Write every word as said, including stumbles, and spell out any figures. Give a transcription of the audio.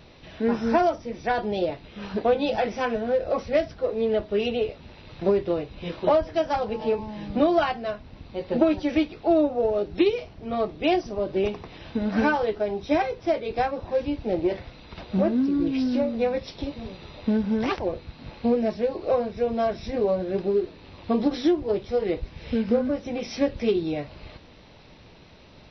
Угу. Холосты жадные. Они Александру Ошвецку не напоили водой. Он сказал бы им, ну ладно, это будете так. жить у воды, но без воды. Угу. Халы кончаются, река выходит наверх. Вот тебе все, девочки. Угу. Так вот. Он жил, он же у нас жил, он же был, он был живой человек. Угу. Его были святые.